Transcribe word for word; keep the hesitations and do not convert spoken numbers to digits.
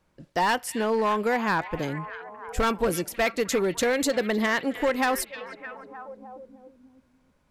That's no longer happening. Trump was expected to return to the Manhattan courthouse